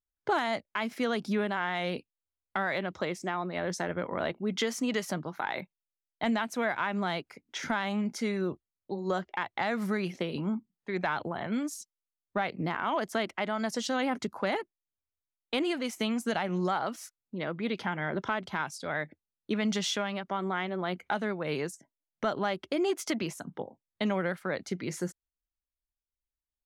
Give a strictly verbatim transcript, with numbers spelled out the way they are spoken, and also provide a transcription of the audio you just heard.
But I feel like you and I are in a place now on the other side of it where like, we just need to simplify. And that's where I'm like trying to look at everything through that lens right now. It's like, I don't necessarily have to quit any of these things that I love, you know, Beautycounter or the podcast, or even just showing up online in like other ways. But like, it needs to be simple in order for it to be sustainable.